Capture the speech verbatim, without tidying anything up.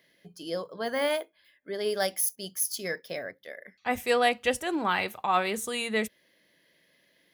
deal with it really like speaks to your character. I feel like just in life, obviously there's